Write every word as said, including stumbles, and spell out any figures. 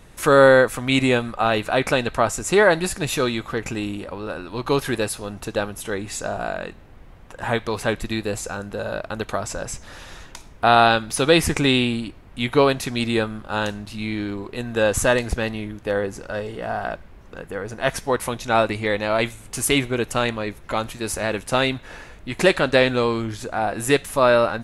For, for Medium, I've outlined the process here. I'm just going to show you quickly, we'll, we'll go through this one to demonstrate uh, how both how to do this and, uh, and the process. Um, so basically, you go into Medium and you, in the settings menu, there is a uh, there is an export functionality here. Now, I've to save a bit of time, I've gone through this ahead of time. You click on download uh, zip file, and